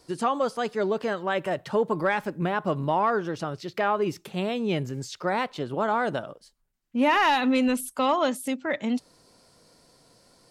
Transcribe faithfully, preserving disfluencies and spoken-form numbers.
It's almost like you're looking at like a topographic map of Mars or something. It's just got all these canyons and scratches. What are those? Yeah, I mean, the skull is super interesting.